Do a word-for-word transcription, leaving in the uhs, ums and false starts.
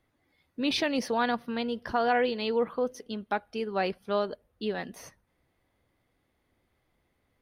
Mission is one of many Calgary neighborhoods impacted by flood events.